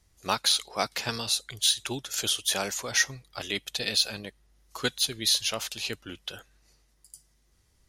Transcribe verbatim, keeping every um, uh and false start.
Max Horkheimers Institut für Sozialforschung erlebte es eine kurze wissenschaftliche Blüte.